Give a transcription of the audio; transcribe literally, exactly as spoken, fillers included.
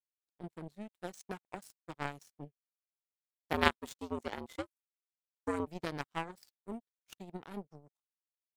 und von Südwest nach Ost bereisten. Danach bestiegen sie ein Schiff, fuhren wieder nach Haus und schrieben ein Buch.